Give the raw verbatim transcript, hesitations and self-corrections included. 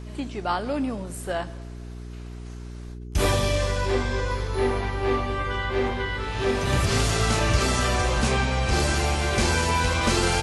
T G Vallo News.